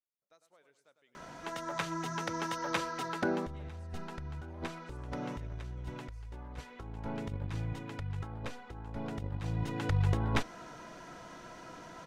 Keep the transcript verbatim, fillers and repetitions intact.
That's why they're stepping